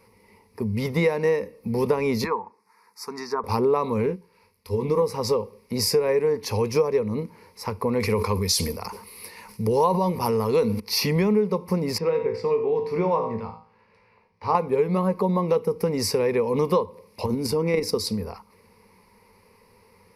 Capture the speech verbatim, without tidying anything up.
그 미디안의 무당이죠. 선지자 발람을 돈으로 사서 이스라엘을 저주하려는 사건을 기록하고 있습니다. 모압 왕 발락은 지면을 덮은 이스라엘 백성을 보고 두려워합니다. 다 멸망할 것만 같았던 이스라엘이 어느덧 번성해 있었습니다.